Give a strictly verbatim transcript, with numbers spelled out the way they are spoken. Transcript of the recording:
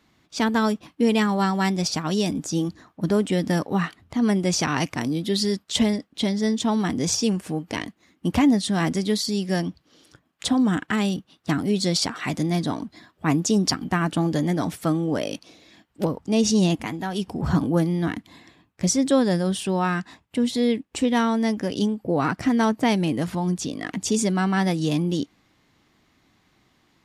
笑到月亮弯弯的小眼睛，我都觉得哇，他们的小孩感觉就是全全身充满着幸福感。你看得出来，这就是一个充满爱养育着小孩的那种环境长大中的那种氛围，我内心也感到一股很温暖。可是作者都说啊，就是去到那个英国啊，看到再美的风景啊，其实妈妈的眼里